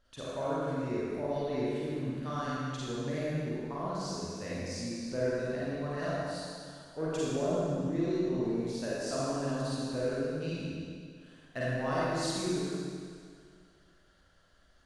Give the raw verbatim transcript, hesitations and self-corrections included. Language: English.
to argue the equality of humankind to a man who honestly thinks he's better than anyone else, or to one who really believes that someone else is better than he? And why dispute?